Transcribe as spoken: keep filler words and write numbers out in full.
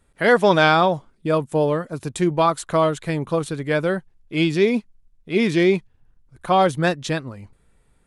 "Careful now," yelled Fuller as the two boxcars came closer together. "Easy, easy." The cars met gently.